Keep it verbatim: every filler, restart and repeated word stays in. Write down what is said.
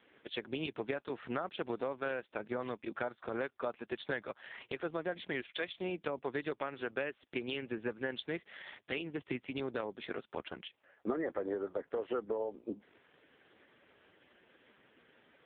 gmin i powiatów na przebudowę stadionu piłkarsko-lekkoatletycznego. Jak rozmawialiśmy już wcześniej, to powiedział pan, że bez pieniędzy zewnętrznych tej inwestycji nie udałoby się rozpocząć. No nie, panie redaktorze, bo